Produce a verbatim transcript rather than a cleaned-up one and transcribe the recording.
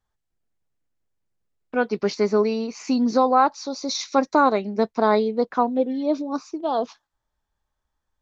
Pronto, e depois tens ali Sines ao lado, se vocês se fartarem da praia e da calmaria, vão à cidade.